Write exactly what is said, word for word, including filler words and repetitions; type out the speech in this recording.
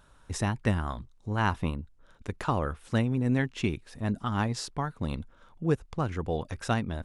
They sat down, laughing, the color flaming in their cheeks and eyes sparkling with pleasurable excitement.